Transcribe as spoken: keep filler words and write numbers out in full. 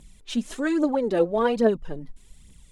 She threw the window wide open.